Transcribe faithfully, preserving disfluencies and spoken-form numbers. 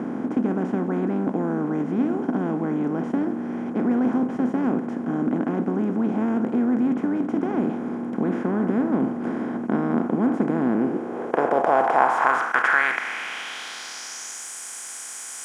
to give us a rating or a review uh, where you listen. It really helps us out. Um, and I believe we have a review to read today. We sure do. Uh, once again, Apple Podcasts has betrayed